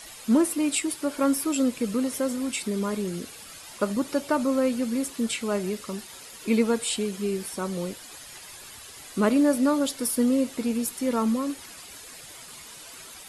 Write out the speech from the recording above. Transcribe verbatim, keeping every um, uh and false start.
Мысли и чувства француженки были созвучны Марине, как будто та была ее близким человеком или вообще ею самой. Марина знала, что сумеет перевести роман